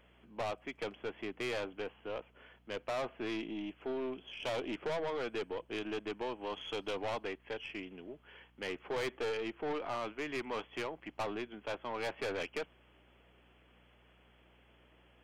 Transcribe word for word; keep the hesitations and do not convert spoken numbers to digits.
bâti comme société asbestos. Mais je pense qu'il faut il faut avoir un débat. Et le débat va se devoir d'être fait chez nous. Mais il faut être il faut enlever l'émotion puis parler d'une façon rationnelle.